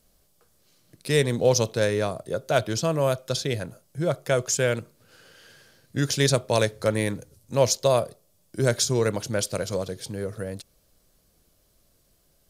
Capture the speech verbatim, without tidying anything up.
geeniosoite ja, ja täytyy sanoa, että siihen hyökkäykseen yksi lisäpalikka niin nostaa yhdeksi suurimmaksi mestarisuosiksi New York Rangers.